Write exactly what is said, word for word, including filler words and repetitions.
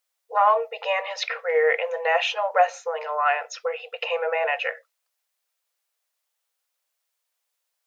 Long began his career in the National Wrestling Alliance, where he became a manager.